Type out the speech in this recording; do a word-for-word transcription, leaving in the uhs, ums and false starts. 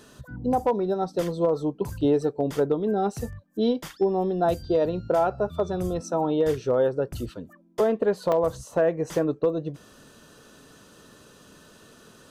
E na palmilha nós temos o azul turquesa com predominância e o nome Nike Air em prata, fazendo menção aí às joias da Tiffany. A entressola segue sendo toda de